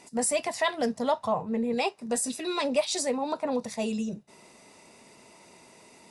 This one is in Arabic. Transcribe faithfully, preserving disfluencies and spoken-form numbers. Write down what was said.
بس هي كانت فعلا انطلاقة من هناك، بس الفيلم ما نجحش زي ما هم كانوا متخيلين.